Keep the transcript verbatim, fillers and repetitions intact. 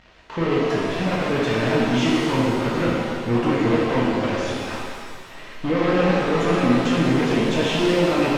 프로젝트 생각을 제외한 이십 프로젝트는 모두 교육과 무관했습니다. 이와 관련해 보고서는 이천육에서 이천십일 년간의